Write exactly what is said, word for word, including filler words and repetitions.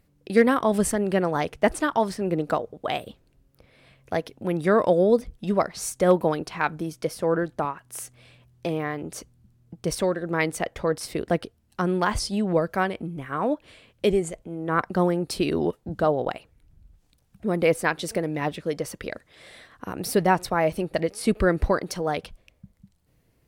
you're not all of a sudden going to like, that's not all of a sudden going to go away. Like when you're old, you are still going to have these disordered thoughts and disordered mindset towards food. Like unless you work on it now, it is not going to go away. One day it's not just going to magically disappear. Um, so that's why I think that it's super important to like